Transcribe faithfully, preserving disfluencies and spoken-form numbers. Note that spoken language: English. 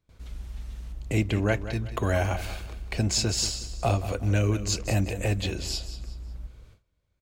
A directed graph consists of nodes and edges.